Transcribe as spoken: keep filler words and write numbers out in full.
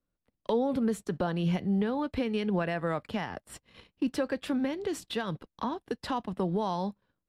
Old Mister Bunny had no opinion whatever of cats. He took a tremendous jump off the top of the wall,